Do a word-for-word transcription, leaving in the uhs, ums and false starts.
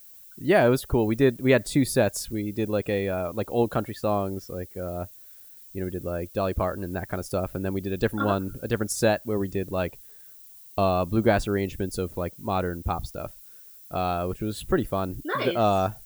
Yeah, it was cool. We did. We had two sets. We did like a uh, like old country songs, like uh, you know, we did like Dolly Parton and that kind of stuff, and then we did a different uh-huh. one, a different set where we did like uh, bluegrass arrangements of like modern pop stuff, uh, which was pretty fun. Nice. Uh,